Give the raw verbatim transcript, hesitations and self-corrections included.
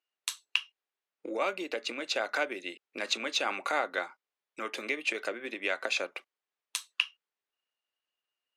Wagita kimwe kya kabiri na kimwe kya mukaaga notunga ebicweka bibiri bya kashatu.